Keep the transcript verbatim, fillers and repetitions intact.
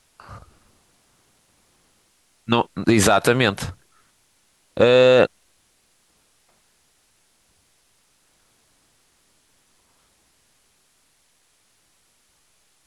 Não, exatamente. Eh,